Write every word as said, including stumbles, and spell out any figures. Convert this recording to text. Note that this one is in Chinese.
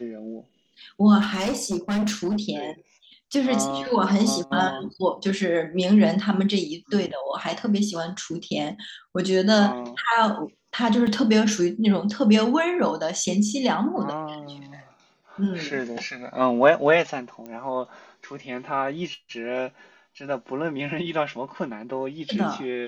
人物？我还喜欢雏田，就是其实我很喜欢我就是鸣人他们这一队的，我还特别喜欢雏田，我觉得他他就是特别属于那种特别温柔的贤妻良母的感觉。嗯，是的，是的，嗯，我也我也赞同。然后雏田他一直真的不论鸣人遇到什么困难，都一直去